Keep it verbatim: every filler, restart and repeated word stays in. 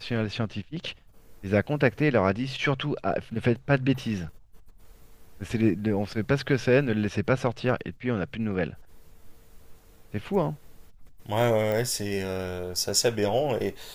scientifique les a contactés et leur a dit surtout ah, ne faites pas de bêtises. C'est les- le- on sait pas ce que c'est, ne le laissez pas sortir et puis on n'a plus de nouvelles. C'est fou, hein? Ouais, ouais, ouais, c'est euh, c'est assez aberrant. Et